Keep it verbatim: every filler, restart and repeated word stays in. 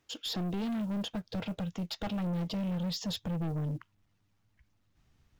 S'envien alguns vectors repartits per la imatge i la resta es prediuen.